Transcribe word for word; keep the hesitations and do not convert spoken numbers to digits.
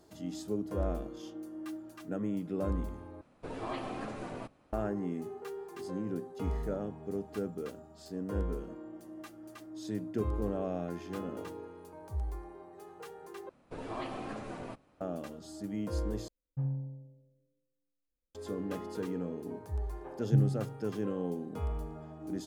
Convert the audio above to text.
Cítíš svou tvář na mý dlani. Ani zní do ticha pro tebe, si nebe, si dokonalá žena. A jsi víc než co nechce jinou, vteřinu za vteřinou, kdy